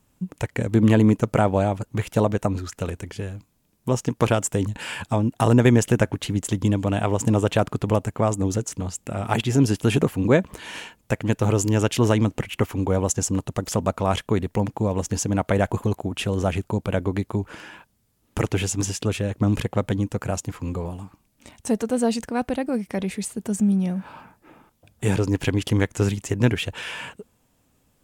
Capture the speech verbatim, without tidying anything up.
tak by měli mít to právo. Já bych chtěla, aby tam zůstali, takže vlastně pořád stejně. Ale nevím, jestli tak učí víc lidí nebo ne. A vlastně na začátku to byla taková znouzecnost. A až když jsem zjistil, že to funguje, tak mě to hrozně začalo zajímat, proč to funguje. Vlastně jsem na to pak psal bakalářku i diplomku a vlastně se mi na Pajdáku chvilku učil zážitkovou pedagogiku, protože jsem zjistil, že k mému překvapení to krásně fungovalo. Co je to ta zážitková pedagogika, když už jste to zmínil? Já hrozně přemýšlím, jak to říct jednoduše.